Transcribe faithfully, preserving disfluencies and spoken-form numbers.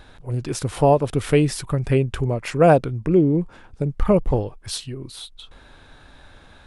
When it is the thought of the face to contain too much red and blue, then purple is used.